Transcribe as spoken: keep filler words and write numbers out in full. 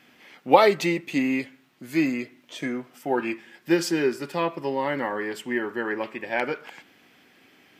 Y D P V two forty. This is the top of the line Arius. We are very lucky to have it.